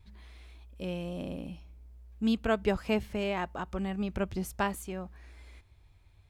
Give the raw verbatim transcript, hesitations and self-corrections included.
eh, mi propio jefe, a, a poner mi propio espacio.